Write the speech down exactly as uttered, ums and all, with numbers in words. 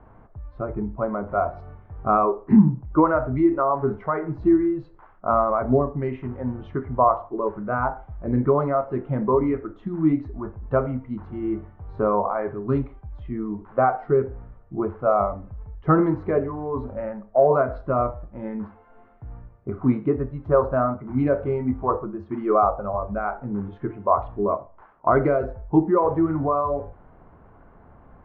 so I can play my best. Uh, going out to Vietnam for the Triton series. Uh, I have more information in the description box below for that. And then going out to Cambodia for two weeks with W P T. So I have a link to that trip with um, tournament schedules and all that stuff. And if we get the details down for the meetup game before I put this video out, then I'll have that in the description box below. All right, guys, hope you're all doing well.